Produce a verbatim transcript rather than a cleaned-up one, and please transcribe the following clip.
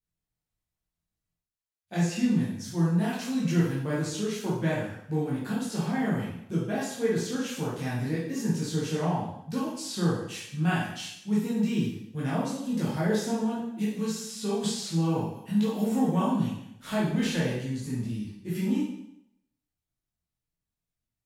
As humans, we're naturally driven by the search for better. But when it comes to hiring, the best way to search for a candidate isn't to search at all. Don't search, match with Indeed. When I was looking to hire someone, it was so slow and overwhelming. I wish I had used Indeed. If you need